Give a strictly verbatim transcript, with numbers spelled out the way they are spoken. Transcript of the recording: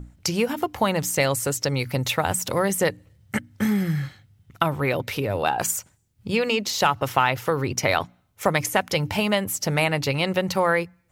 Do you have a point of sale system you can trust, or is it a real P O S? You need Shopify for retail. From accepting payments to managing inventory,